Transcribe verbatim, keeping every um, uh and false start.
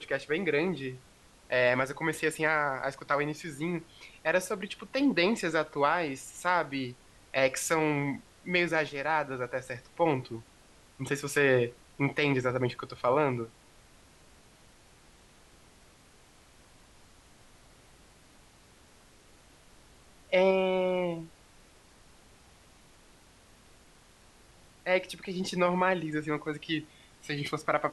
podcast bem grande, é, mas eu comecei, assim, a, a escutar o iniciozinho. Era sobre, tipo, tendências atuais, sabe? É, que são meio exageradas até certo ponto. Não sei se você entende exatamente o que eu tô falando. É... É que, tipo, que a gente normaliza, assim, uma coisa que, se a gente fosse parar pra